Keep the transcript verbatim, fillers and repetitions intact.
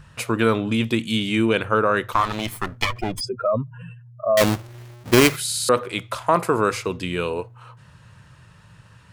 we're going to leave the E U and hurt our economy for decades to come. Um, they've struck a controversial deal